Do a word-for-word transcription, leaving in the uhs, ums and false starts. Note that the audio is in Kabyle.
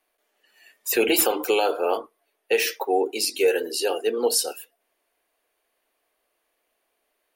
Tuli-t n ṭṭlaba acku izgaren ziɣ d imnusaf.